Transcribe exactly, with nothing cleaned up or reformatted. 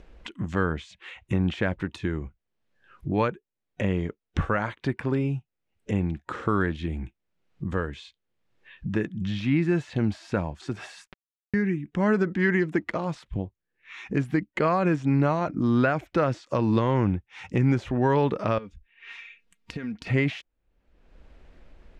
verse in chapter two. What a practically encouraging verse. That Jesus himself, so this beauty, part of the beauty of the gospel, is that God has not left us alone in this world of temptation